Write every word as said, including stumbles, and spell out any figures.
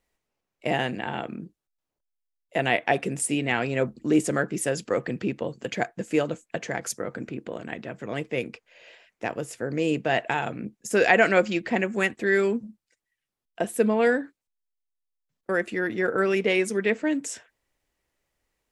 And, um, and I, I can see now, you know, Lisa Murphy says broken people, the tra- the field of, attracts broken people. And I definitely think that was for me. But um, so I don't know if you kind of went through a similar, or if your, your early days were different.